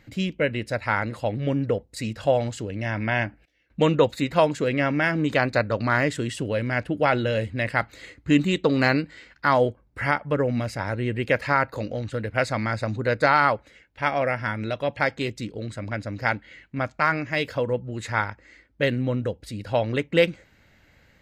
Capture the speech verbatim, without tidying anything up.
ที่ประดิษฐานของมณฑปสีทองสวยงามมากมณฑปสีทองสวยงามมากมีการจัดดอกไม้สวยๆมาทุกวันเลยนะครับพื้นที่ตรงนั้นเอาพระบรมสารีริกธาตุขององค์สมเด็จพระสัมมาสัมพุทธเจ้าพระอรหันต์แล้วก็พระเกจิองค์สำคัญสำคัญมาตั้งให้เคารพบูชาเป็นมณฑปสีทองเล็กๆ